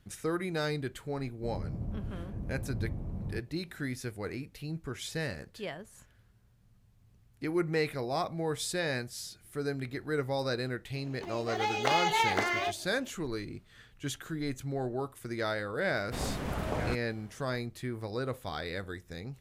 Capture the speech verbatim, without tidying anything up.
thirty-nine to twenty-one. Mm-hmm. That's a, de- a decrease of, what, eighteen percent? Yes. It would make a lot more sense for them to get rid of all that entertainment and all that other nonsense, which essentially just creates more work for the I R S and trying to validify everything.